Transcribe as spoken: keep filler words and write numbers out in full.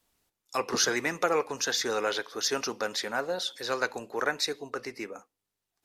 El procediment per a la concessió de les actuacions subvencionades és el de concurrència competitiva.